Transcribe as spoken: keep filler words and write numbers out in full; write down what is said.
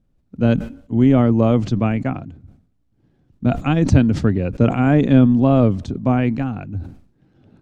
that we are loved by God. But I tend to forget that I am loved by God.